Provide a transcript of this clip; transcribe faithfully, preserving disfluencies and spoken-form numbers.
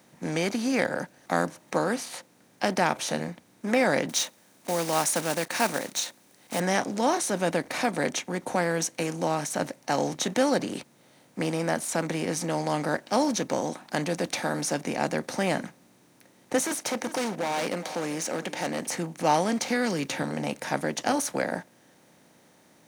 mid-year are birth, adoption, marriage, or loss of other coverage. And that loss of other coverage requires a loss of eligibility, meaning that somebody is no longer eligible under the terms of the other plan. This is typically why employees or dependents who voluntarily terminate coverage elsewhere